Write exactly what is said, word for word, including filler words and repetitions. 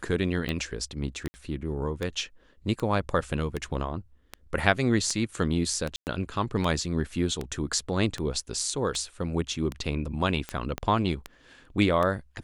Couldn't your interest, Dmitry Fyodorovich? Nikolai Parfenovich went on. But having received from you such an uncompromising refusal to explain to us the source from which you obtained the money found upon you, we are, at